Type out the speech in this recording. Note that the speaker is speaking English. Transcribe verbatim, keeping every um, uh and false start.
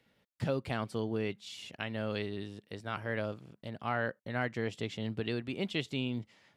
co-counsel, which I know is is not heard of in our in our jurisdiction, but it would be interesting